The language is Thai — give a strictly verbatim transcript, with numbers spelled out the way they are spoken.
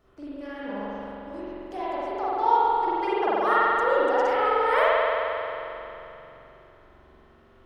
ตีมงานเหรอเฮ้ยแกกับพี่โตโต้เป็นตีมแบบว่าเจ้าหญิงเจ้าชายไหม